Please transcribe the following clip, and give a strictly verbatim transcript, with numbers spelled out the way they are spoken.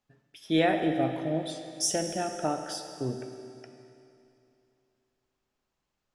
Pierre et Vacances Center Parcs Group.